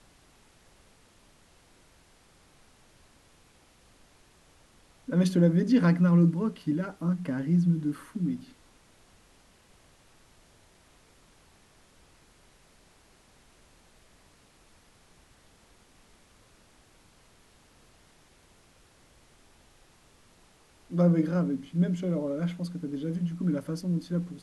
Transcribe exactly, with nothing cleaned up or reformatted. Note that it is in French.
Ah, mais je te l'avais dit, Ragnar Lodbrok, il a un charisme de fou, mec. Bah, mais grave. Et puis même, tu vois, alors là, je pense que tu as déjà vu du coup, mais la façon dont il a pour